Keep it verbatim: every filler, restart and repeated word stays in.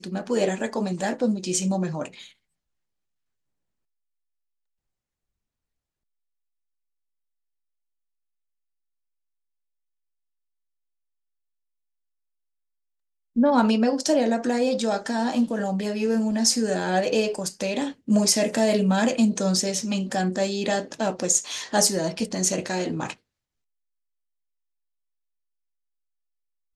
tú me pudieras recomendar, pues muchísimo mejor. No, a mí me gustaría la playa. Yo acá en Colombia vivo en una ciudad eh, costera, muy cerca del mar, entonces me encanta ir a, a, pues, a ciudades que estén cerca del mar.